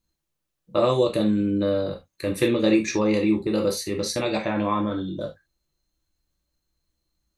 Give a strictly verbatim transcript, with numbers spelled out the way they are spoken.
اه هو كان كان فيلم غريب شويه ليه وكده، بس بس نجح يعني وعمل.